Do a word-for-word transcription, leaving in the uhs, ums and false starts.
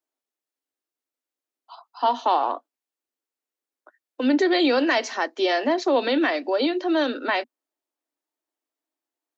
好好。我们这边有奶茶店，但是我没买过，因为他们买